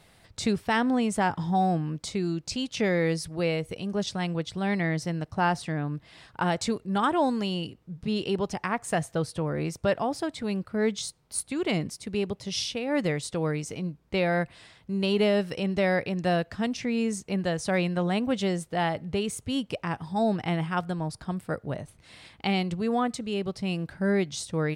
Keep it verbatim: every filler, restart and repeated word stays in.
to families at home, to teachers with English language learners in the classroom, uh, to not only be able to access those stories, but also to encourage students to be able to share their stories in their native, in their, in the countries, in the, sorry, in the languages that they speak at home and have the most comfort with. And we want to be able to encourage storytelling